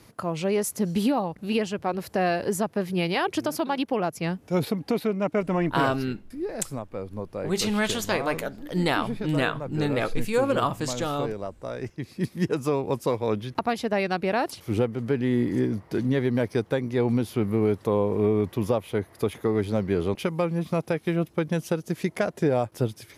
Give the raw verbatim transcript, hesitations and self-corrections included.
że jest bio. Wierzy pan w te zapewnienia, czy to są manipulacje? To są, to są na pewno manipulacje. Um, jest na pewno tak. Which in retrospect, like, no, no, no, no. If you have an office job... I wiedzą, o co chodzi. A pan się daje nabierać? Żeby byli, nie wiem jakie tęgie umysły były, to tu zawsze ktoś kogoś nabierze. Trzeba mieć na to jakieś odpowiednie certyfikaty, a certyfikaty